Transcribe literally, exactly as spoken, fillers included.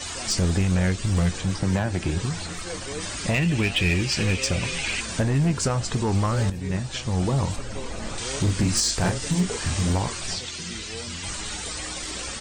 so the American merchants and navigators, and which is, in itself, an inexhaustible mine of national wealth, would be stifled and lost.